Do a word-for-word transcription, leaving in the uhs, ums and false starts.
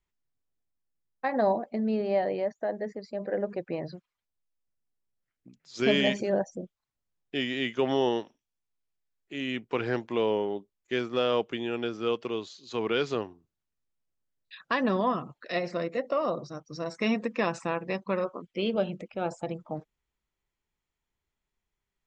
Ah, no, en mi día a día está el decir siempre lo que pienso. Siempre ha Sí, sido así. y, y cómo, y por ejemplo, ¿qué es la opiniones de otros sobre eso? Ah, no, eso hay de todo. O sea, tú sabes que hay gente que va a estar de acuerdo contigo, hay gente que va a estar en contra.